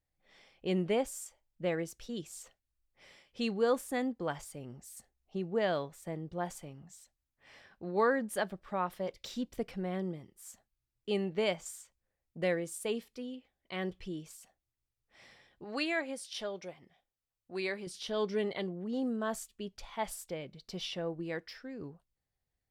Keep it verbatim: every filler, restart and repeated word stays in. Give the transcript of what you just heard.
In this there is peace. He will send blessings. He will send blessings. Words of a prophet keep the commandments. In this there is safety and peace. We are his children. We are his children, and we must be tested to show we are true.